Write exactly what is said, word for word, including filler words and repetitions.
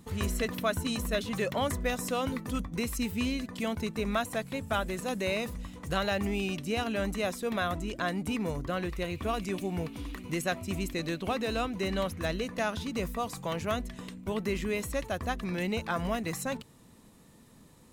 Et cette fois-ci, il s'agit de onze personnes, toutes des civils qui ont été massacrées par des A D F dans la nuit d'hier lundi à ce mardi à Ndimo, dans le territoire d'Irumu. Des activistes de droits de l'homme dénoncent la léthargie des forces conjointes pour déjouer cette attaque menée à moins de cinq